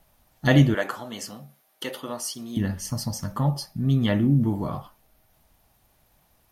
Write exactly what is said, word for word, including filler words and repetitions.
Allée de la Grand-Maison, quatre-vingt-six mille cinq cent cinquante Mignaloux-Beauvoir